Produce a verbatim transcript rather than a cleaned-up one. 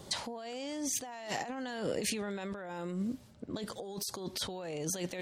toys that, I don't know if you remember them, like old school toys. Like they're